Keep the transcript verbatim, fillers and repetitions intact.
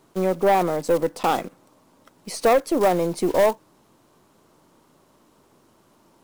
your grammars over time. You start to run into all